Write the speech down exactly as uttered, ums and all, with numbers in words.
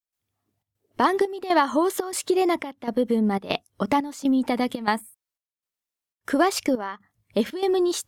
番組では放送しきれなかった部分までお楽しみいただけます。詳しくは エフエム 西